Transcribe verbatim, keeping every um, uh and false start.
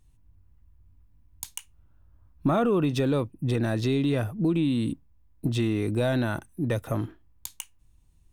Marori jollof je Najeriya ɓuri je Ghana da kam.